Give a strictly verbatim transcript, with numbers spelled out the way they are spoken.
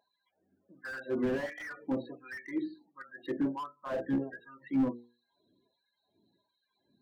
There's a variety of possibilities, but the checkerboard pattern doesn't seem